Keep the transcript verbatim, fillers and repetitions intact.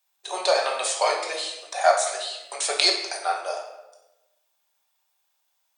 untereinander freundlich und herzlich und vergebt einander.